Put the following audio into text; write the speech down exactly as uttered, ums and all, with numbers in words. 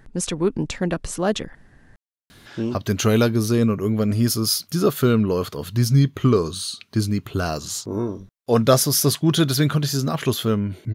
Mister Wooten turned up his ledger. Hm. Hab den Trailer gesehen und irgendwann hieß es, dieser Film läuft auf Disney Plus. Disney Plus. Hm. Und das ist das Gute, deswegen konnte ich diesen Abschlussfilm